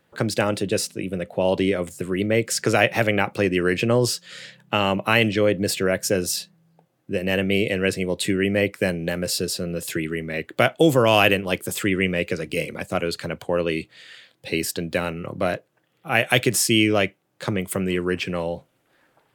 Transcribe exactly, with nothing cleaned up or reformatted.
It comes down to just even the quality of the remakes, because I, having not played the originals, um, I enjoyed Mister X as an enemy in Resident Evil two remake than Nemesis in the three remake. But overall, I didn't like the three remake as a game. I thought it was kind of poorly paced and done. But I, I could see, like, coming from the original